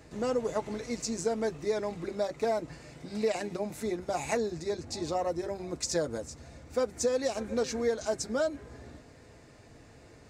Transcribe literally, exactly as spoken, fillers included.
مالو بحكم الالتزامات ديالهم بالمكان اللي عندهم فيه المحل ديال التجاره ديالهم والمكتبات، فبالتالي عندنا شويه الاثمان